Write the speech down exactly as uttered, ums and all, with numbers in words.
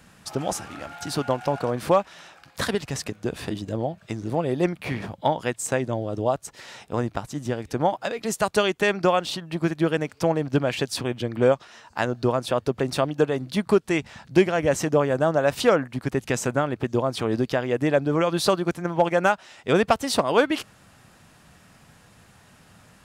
Justement, ça a eu un petit saut dans le temps encore une fois. Très belle casquette d'œuf évidemment. Et nous avons les L M Q en red side en haut à droite. Et on est parti directement avec les starter items. Doran Shield du côté du Renekton, les deux machettes sur les junglers. Un autre Doran sur la top lane, sur la middle lane du côté de Gragas et d'Oriana. On a la fiole du côté de Kassadin, l'épée de Doran sur les deux carry A D, l'âme de voleur du sort du côté de Morgana. Et on est parti sur un Rubik.